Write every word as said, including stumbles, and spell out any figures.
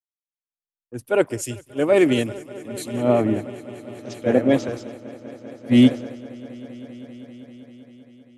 Espero que sí, le va a ir bien en su nueva vida. Esperemos eso. Sí.